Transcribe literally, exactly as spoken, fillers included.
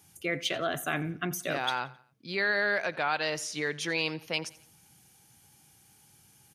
scared shitless. I'm I'm stoked. Yeah, you're a goddess. Your dream. Thanks.